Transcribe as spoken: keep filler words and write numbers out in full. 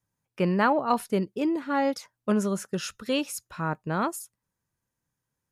genau auf den Inhalt unseres Gesprächspartners